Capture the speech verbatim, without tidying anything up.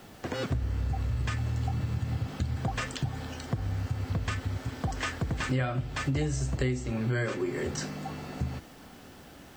Yeah, this is tasting very weird.